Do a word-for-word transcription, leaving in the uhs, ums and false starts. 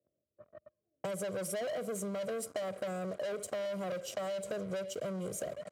As a result of his mother's background, O'Toole had a childhood rich in music.